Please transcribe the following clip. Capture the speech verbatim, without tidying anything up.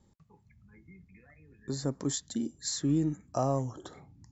запусти свин аут